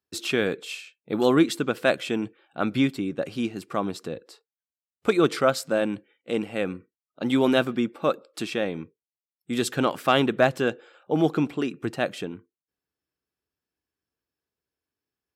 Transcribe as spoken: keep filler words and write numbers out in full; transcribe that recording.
His church. It will reach the perfection and beauty that he has promised it. Put your trust, then, in him, and you will never be put to shame. You just cannot find a better or more complete protection.